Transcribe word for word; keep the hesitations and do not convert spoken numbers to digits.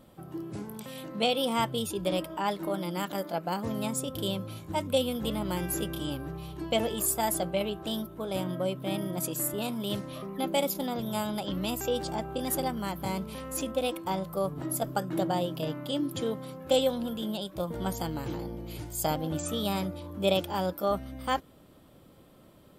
Very happy si Direk Alco na nakatrabaho niya si Kim at gayon din naman si Kim. Pero isa sa very thankful ay ang boyfriend na si Sian Lim na personal ngang na-message at pinasalamatan si Direk Alco sa paggabay kay Kim Chiu gayong hindi niya ito masamahan. Sabi ni Sian, Direk Alco, happy